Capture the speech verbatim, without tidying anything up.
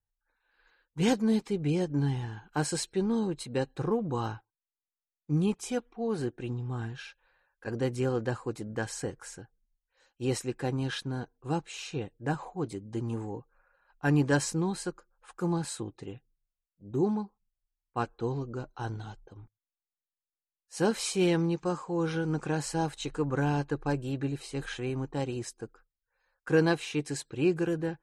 Бедная ты, бедная, а со спиной у тебя труба. Не те позы принимаешь, когда дело доходит до секса. Если, конечно, вообще доходит до него, а не до сносок в Камасутре, думал патологоанатом. Совсем не похоже на красавчика брата погибели всех швей-мотористок, крановщицы с пригорода